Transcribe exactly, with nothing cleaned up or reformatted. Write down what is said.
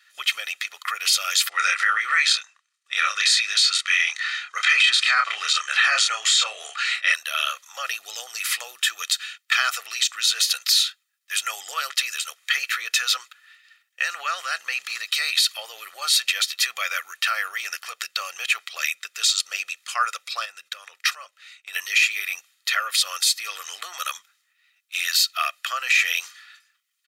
which many people criticize for that very reason. You know, they see this as being rapacious capitalism. It has no soul, and uh, money will only flow to its path of least resistance. There's no loyalty, there's no patriotism. And, well, that may be the case, although it was suggested, too, by that retiree in the clip that Don Mitchell played, that this is maybe part of the plan that Donald Trump, in initiating tariffs on steel and aluminum, is uh, punishing